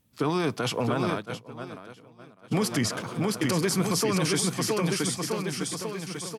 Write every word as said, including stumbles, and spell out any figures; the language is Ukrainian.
Пили теж онлайн радіо. Мустиська. Мустиська. І там десь ми посилені щось, посилені щось, посилені щось, посилені щось.